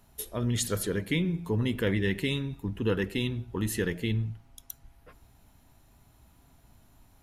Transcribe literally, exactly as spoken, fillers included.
Administrazioarekin, komunikabideekin, kulturarekin, poliziarekin...